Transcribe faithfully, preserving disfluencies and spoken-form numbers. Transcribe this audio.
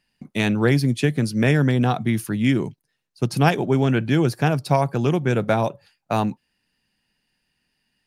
and raising chickens may or may not be for you. So tonight, what we want to do is kind of talk a little bit about um,